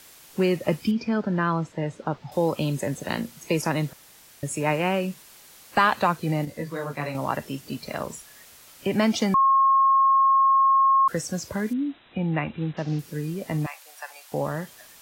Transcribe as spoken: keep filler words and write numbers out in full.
with a detailed analysis of the whole Ames incident. It's based on information from the C I A. That document is where we're getting a lot of these details. It mentions Christmas party in nineteen seventy-three and nineteen seventy-four,